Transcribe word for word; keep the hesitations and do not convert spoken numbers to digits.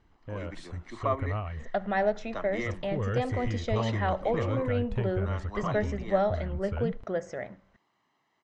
Yes, so can I. Of Milo Tree first, and today I'm going to show you how ultramarine blue disperses well in liquid glycerin.